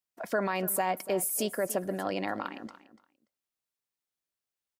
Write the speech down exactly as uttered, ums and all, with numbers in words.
for mindset is Secrets of the Millionaire Mind.